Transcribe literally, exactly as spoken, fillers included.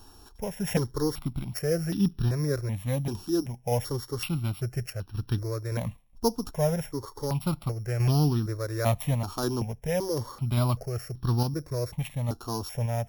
posle pruske princeze i premijerno izveden hiljadu osamsto šezdeset četvrte. godine. Poput klavirskog koncerta u D-molu ili varijacija na Haydnovu temu, dela koja su prvobitno osmišljena kao sonata